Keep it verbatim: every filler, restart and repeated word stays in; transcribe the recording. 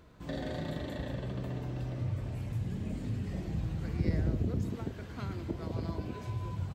But yeah, looks like a carnival going on.